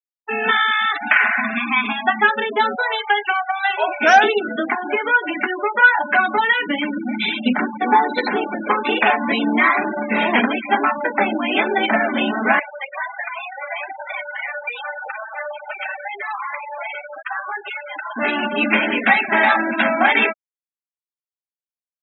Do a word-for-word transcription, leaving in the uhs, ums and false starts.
Every night, and we come up the same way in the early right. He really breaks it up when he